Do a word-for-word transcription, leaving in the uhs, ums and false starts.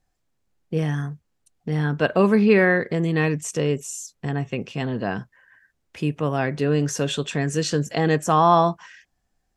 Yeah. Yeah. But over here in the United States, and I think Canada, people are doing social transitions, and it's all